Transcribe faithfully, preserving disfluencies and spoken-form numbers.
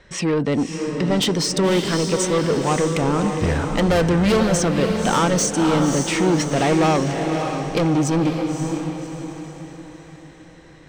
through, then eventually the story kind of gets a little bit watered down. Yeah. And the, the realness of it, the honesty and the truth that I love in these indie